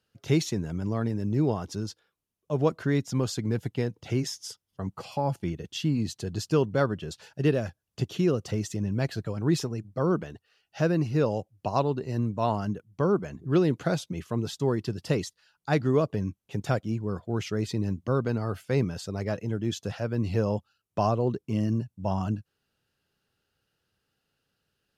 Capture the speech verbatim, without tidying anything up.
tasting them and learning the nuances of what creates the most significant tastes, from coffee to cheese to distilled beverages. I did a tequila tasting in Mexico, and recently bourbon, Heaven Hill bottled in bond bourbon. It really impressed me from the story to the taste. I grew up in Kentucky, where horse racing and bourbon are famous, and I got introduced to Heaven Hill bottled in bond